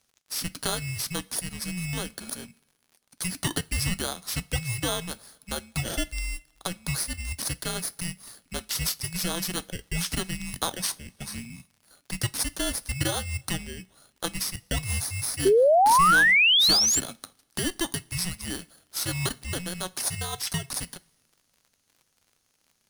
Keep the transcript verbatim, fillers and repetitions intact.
Setkání s nadpřirozeným lékařem. V těchto epizodách se podíváme na druhou a poslední překážku na cestě k zázraku uzdravení a osvobození. Tyto překážky brání tomu, aby si odvězí svět přijal zázrak. V této epizodě se mrkneme na třináctou překážku.